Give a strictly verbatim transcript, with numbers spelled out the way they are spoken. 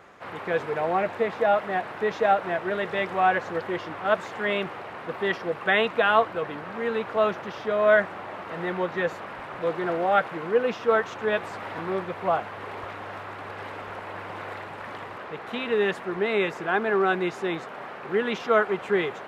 because we don't want to fish out in that fish out in that really big water, so we're fishing upstream. The fish will bank out, they'll be really close to shore, and then we'll just, we're going to walk through really short strips and move the fly. The key to this for me is that I'm going to run these things really short retrieves.